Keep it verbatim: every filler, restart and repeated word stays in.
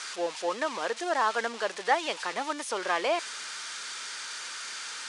உன் பொண்ணு மருத்துவர் ஆகணும்ங்கிறது தான் என் கனவுன்னு சொல்றாளே.